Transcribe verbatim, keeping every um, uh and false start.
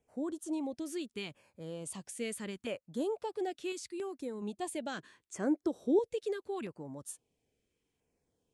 法律に基づいて、えー、作成されて厳格な形式要件を満たせばちゃんと法的な効力を持つ。